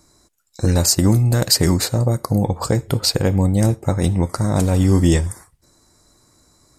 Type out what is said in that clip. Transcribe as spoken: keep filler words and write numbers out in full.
La segunda se usaba como objeto ceremonial para invocar a la lluvia.